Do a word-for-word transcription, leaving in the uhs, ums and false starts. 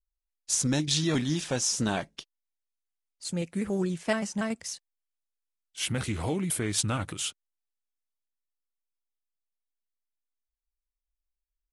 Smeggy olifasnack. Smeggy olifasnacks. Smeggy olifasnacks.